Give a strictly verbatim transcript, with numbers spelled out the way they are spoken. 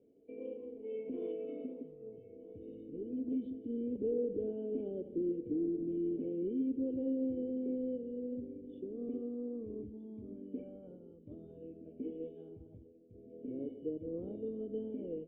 এই বৃষ্টি ভেজা রাতে তুমি নেই বলে সময় আমার কাটে না, রাত কেন আলো দেয়